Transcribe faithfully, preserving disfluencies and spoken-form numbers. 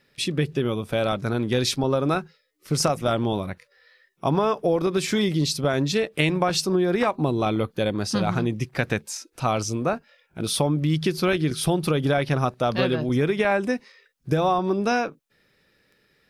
bir şey beklemiyordum Ferrari'den. Hani yarışmalarına fırsat verme olarak. Ama orada da şu ilginçti bence. En baştan uyarı yapmalılar Leclerc'e mesela. Hı hı. Hani dikkat et tarzında. Hani son bir iki tura girdik. Son tura girerken hatta böyle evet. bir uyarı geldi. Devamında